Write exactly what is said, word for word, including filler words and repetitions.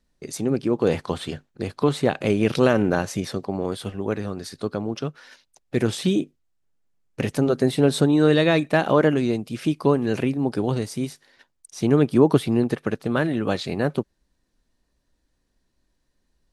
eh, si no me equivoco, de Escocia. De Escocia e Irlanda, sí, son como esos lugares donde se toca mucho. Pero sí, prestando atención al sonido de la gaita, ahora lo identifico en el ritmo que vos decís. Si no me equivoco, si no interpreté mal, el vallenato.